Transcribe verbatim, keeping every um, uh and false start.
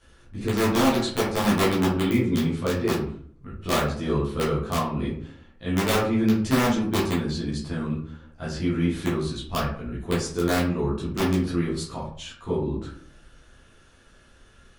"Because I don't expect anybody would believe me if I did," replied the old fellow calmly, and without even a tinge of bitterness in his tone, as he refills his pipe and requests the landlord to bring him three of scotch, cold.